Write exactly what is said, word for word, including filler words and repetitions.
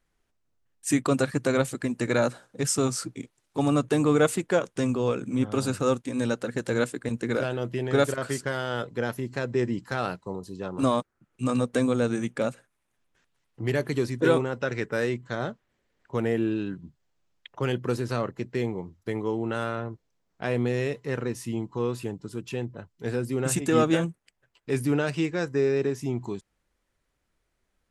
Sí, con tarjeta gráfica integrada. Eso es, y como no tengo gráfica, tengo, el- mi Ah, procesador tiene la tarjeta gráfica o sea, integrada. no tienes Gráficos. gráfica, gráfica dedicada, como se llama. No, no, no tengo la dedicada. Mira que yo sí tengo Pero, una tarjeta dedicada con el, con el procesador que tengo. Tengo una A M D R cinco doscientos ochenta. Esa es de ¿y una si te va giguita. bien? Es de una giga, es de D D R cinco.